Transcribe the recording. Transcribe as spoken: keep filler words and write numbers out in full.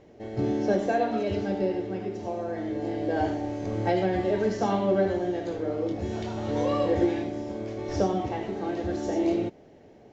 So I sat on the edge of my bed with my guitar, and, and uh, I learned every song Loretta Lynn ever wrote, every song Kathy Klein ever sang.